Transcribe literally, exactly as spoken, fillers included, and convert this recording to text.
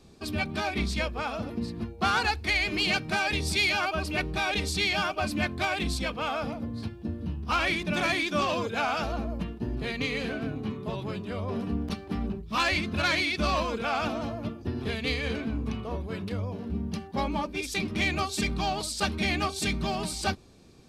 Me acariciabas, ¿para qué me acariciabas? Me acariciabas, me acariciabas. Ay, traidora, teniendo dueño. Ay, traidora, teniendo dueño. Como dicen que no se goza, que no se goza.